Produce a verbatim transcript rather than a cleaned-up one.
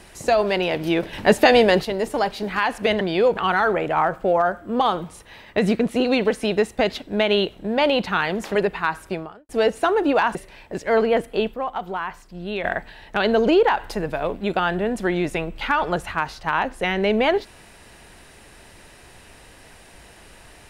So many of you. As Femi mentioned, this election has been on our radar for months. As you can see, we've received this pitch many, many times for the past few months, with some of you asked as early as April of last year. Now, in the lead up to the vote, Ugandans were using countless hashtags, and they managed